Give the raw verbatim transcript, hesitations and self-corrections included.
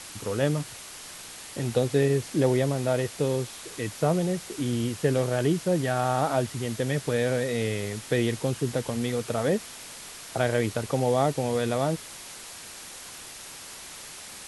problema. Entonces le voy a mandar estos exámenes y se los realiza. Ya al siguiente mes puede eh, pedir consulta conmigo otra vez para revisar cómo va, cómo va el avance.